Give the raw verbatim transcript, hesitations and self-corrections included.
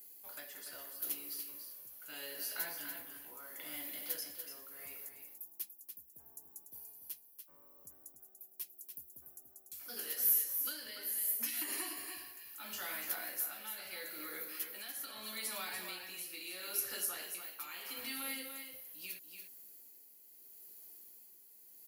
cut yourself, please, because I've done it before and it doesn't feel great. Look at this. Look at this. I'm trying, guys. I'm not a hair guru, and that's the only reason why I make these videos, because like if I can do it, you you